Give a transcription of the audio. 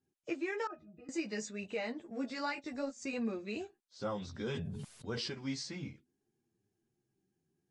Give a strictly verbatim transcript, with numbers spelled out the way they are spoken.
If you're not busy this weekend, would you like to go see a movie? Sounds good. What should we see?